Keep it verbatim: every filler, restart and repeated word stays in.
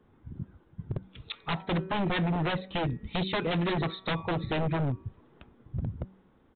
After the prince had been rescued, he showed evidence of Stockholm Syndrome.